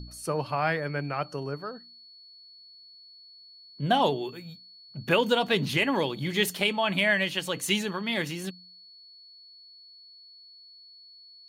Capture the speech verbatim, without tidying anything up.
so high and then not deliver? No, build it up in general. You just came on here and it's just like season premiere, season.